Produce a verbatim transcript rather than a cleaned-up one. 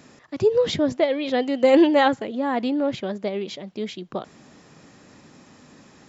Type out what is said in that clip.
I didn't know she was that rich until then then I was like yeah I didn't know she was that rich until she bought